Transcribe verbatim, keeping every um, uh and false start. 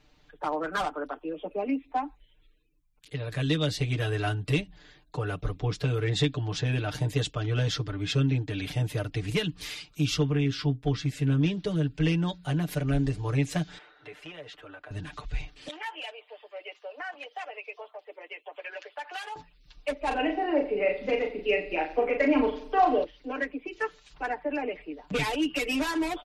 que está gobernada por el Partido Socialista. El alcalde va a seguir adelante con la propuesta de Ourense como sede de la Agencia Española de Supervisión de Inteligencia Artificial. Y sobre su posicionamiento en el Pleno, Ana Fernández Morenza decía esto en la cadena COPE. Nadie ha visto su proyecto, nadie sabe de qué consta ese proyecto, pero lo que está claro es que adolece de, de deficiencias, porque teníamos todos los requisitos para hacerla elegida. De ahí que digamos